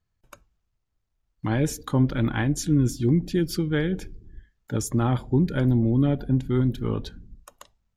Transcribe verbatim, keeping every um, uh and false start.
Meist kommt ein einzelnes Jungtier zur Welt, das nach rund einem Monat entwöhnt wird.